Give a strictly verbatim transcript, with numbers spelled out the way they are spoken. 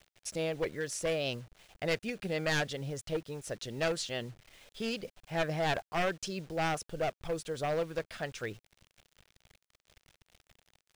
understand what you're saying. And if you can imagine his taking such a notion, he'd have had R T Blast put up posters all over the country.